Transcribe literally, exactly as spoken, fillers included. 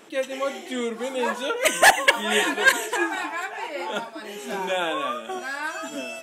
کردیم ما دوربین اینجا نه نه نه